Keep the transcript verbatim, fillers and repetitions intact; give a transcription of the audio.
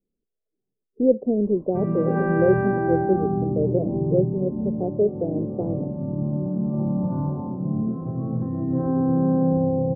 He obtained his doctorate in low-temperature physics in Berlin, working with Professor Franz Simon.